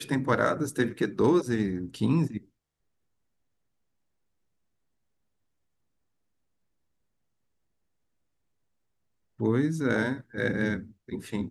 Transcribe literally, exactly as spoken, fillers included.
temporadas, teve que doze, quinze. Pois é, é, enfim.